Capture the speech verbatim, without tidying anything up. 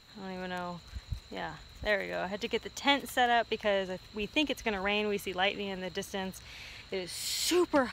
I don't even know. Yeah, there we go. I had to get the tent set up because we think it's going to rain. We see lightning in the distance. It is super